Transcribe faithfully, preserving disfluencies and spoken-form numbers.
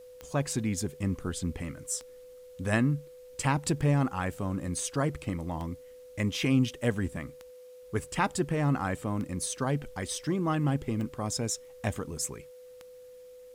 complexities of in-person payments. Then, Tap to Pay on iPhone and Stripe came along and changed everything. With Tap to Pay on iPhone and Stripe, I streamlined my payment process effortlessly.